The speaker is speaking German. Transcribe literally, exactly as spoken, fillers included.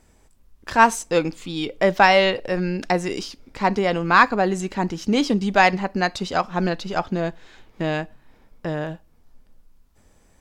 krass irgendwie, weil, ähm, also ich kannte ja nun Marc, aber Lizzie kannte ich nicht und die beiden hatten natürlich auch, haben natürlich auch eine, eine äh,